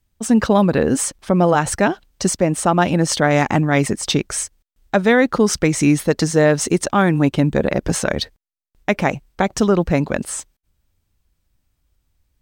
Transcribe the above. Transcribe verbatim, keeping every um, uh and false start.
thousand kilometres from Alaska to spend summer in Australia and raise its chicks. A very cool species that deserves its own Weekend Birder episode. Okay, back to little penguins.